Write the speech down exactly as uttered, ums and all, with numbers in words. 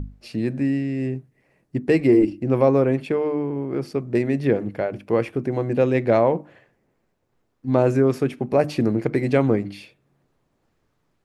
Tido e, e peguei. E no Valorant eu, eu sou bem mediano, cara. Tipo, eu acho que eu tenho uma mira legal, mas eu sou, tipo, platina, nunca peguei diamante.